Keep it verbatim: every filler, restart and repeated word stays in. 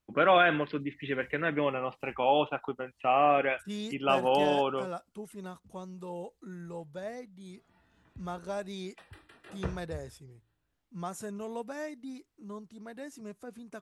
Però è molto difficile perché noi abbiamo le nostre cose a cui pensare, Sì, il perché lavoro. allora, tu fino a quando lo vedi, magari ti immedesimi, ma se non lo vedi, non ti immedesimi e fai finta